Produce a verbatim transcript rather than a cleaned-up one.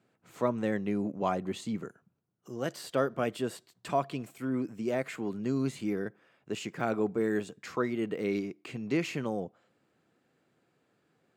from their new wide receiver. Let's start by just talking through the actual news here. The Chicago Bears traded a conditional